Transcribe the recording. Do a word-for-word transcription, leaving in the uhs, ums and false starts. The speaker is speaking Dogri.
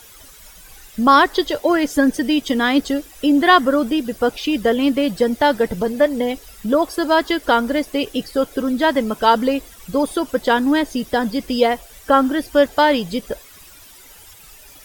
मार्च च होए संसदी चुनाएं च इंदिरा बरोधी विपक्षी दलें दे जनता गठबंधन ने लोकसभा च कांग्रेस दे इक सौ त्रुंजा दे मकाबले दो सौ पचानुए सीटां जित्तियै कांग्रेस पर भारी जित्त